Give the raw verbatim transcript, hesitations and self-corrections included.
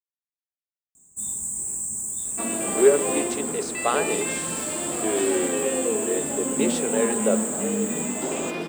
We are teaching Spanish to the, the missionaries that